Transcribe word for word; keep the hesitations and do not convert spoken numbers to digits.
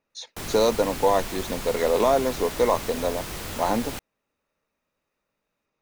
Seda tänu kohati üsna kõrgele laele suurtele akendele. Vahendab